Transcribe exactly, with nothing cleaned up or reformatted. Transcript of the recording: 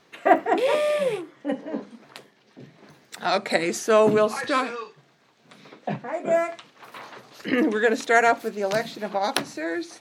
Okay, so we'll start. Hi, Dick. We're going to start off with the election of officers.